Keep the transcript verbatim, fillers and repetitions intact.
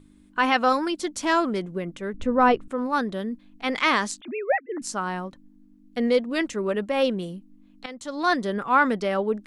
I have only to tell Midwinter to write from London and ask to be reconciled, and Midwinter would obey me, and to London Armadale would